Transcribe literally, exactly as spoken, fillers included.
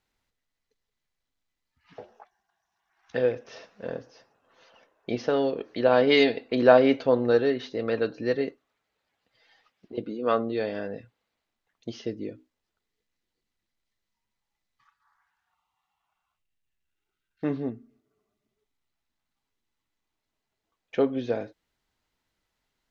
Evet, evet. İnsan o ilahi ilahi tonları, işte melodileri ne bileyim anlıyor yani, hissediyor. Hı hı. Çok güzel.